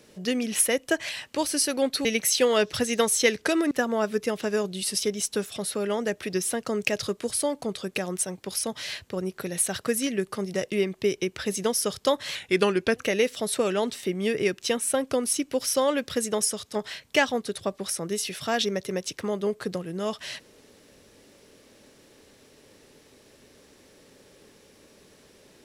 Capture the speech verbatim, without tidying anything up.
deux mille sept. Pour ce second tour, l'élection présidentielle communautairement a voté en faveur du socialiste François Hollande à plus de cinquante-quatre pour cent contre quarante-cinq pour cent pour Nicolas Sarkozy, le candidat U M P et président sortant. Et dans le Pas-de-Calais, François Hollande fait mieux et obtient cinquante-six pour cent, le président sortant quarante-trois pour cent des suffrages et mathématiquement donc dans le Nord.